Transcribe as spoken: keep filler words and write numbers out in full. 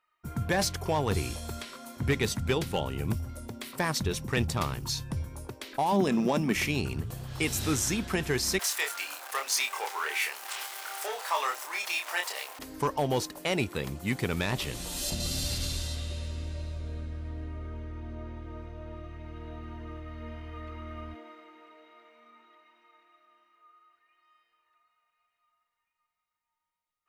Best quality, biggest build volume, fastest print times. All in one machine, it's the Z Printer six fifty from Z Corporation. Full color three D printing for almost anything you can imagine.